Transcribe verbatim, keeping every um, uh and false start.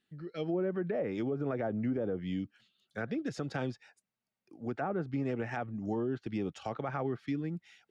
of whatever day. It wasn't like I knew that of you. And I think that sometimes without us being able to have words to be able to talk about how we're feeling,